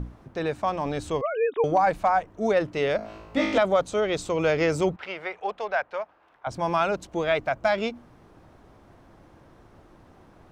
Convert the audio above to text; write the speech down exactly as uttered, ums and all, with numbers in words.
téléphone, on est sur Wi-Fi ou L T E, puis que la voiture est sur le réseau privé Autodata, à ce moment-là, tu pourrais être à Paris,